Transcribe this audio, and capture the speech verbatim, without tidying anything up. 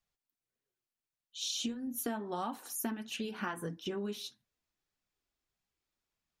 Shuntzalov Cemetery has a Jewish